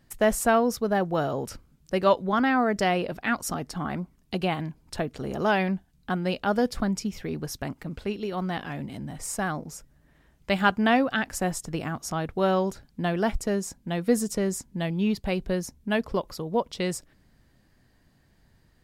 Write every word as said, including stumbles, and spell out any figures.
Their cells were their world. They got one hour a day of outside time, again, totally alone, and the other twenty-three were spent completely on their own in their cells. They had no access to the outside world, no letters, no visitors, no newspapers, no clocks or watches.